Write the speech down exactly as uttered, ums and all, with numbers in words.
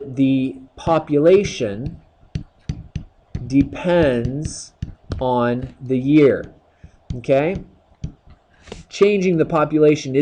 the population depends on the year. Okay? Changing the population